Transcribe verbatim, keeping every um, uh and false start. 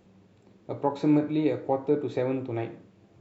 approximately a quarter to seven tonight